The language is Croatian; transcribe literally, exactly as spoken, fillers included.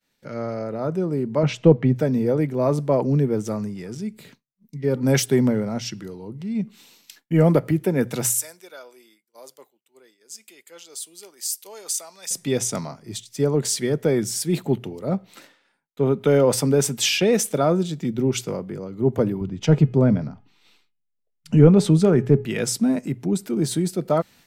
radili baš to pitanje, je li glazba univerzalni jezik, jer nešto imaju u našoj biologiji, i onda pitanje transcendira li glazba kulture i jezike, i kaže da su uzeli sto osamnaest pjesama iz cijelog svijeta, iz svih kultura. To, to je osamdeset šest različitih društava bila, grupa ljudi, čak i plemena. I onda su uzeli te pjesme i pustili su isto tako